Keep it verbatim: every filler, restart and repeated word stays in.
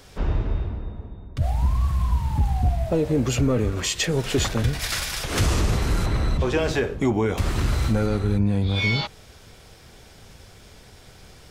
아니 그게 무슨 말이에요? 시체가 없으시다니? 박진환 씨, 이거 뭐예요? 내가 그랬냐 이 말이에요?